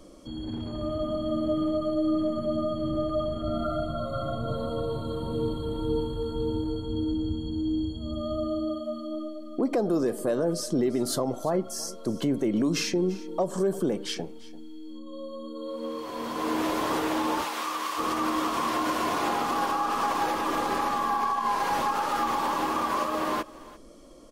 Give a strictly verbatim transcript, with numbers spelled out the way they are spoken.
We can do the feathers leaving some whites to give the illusion of reflection.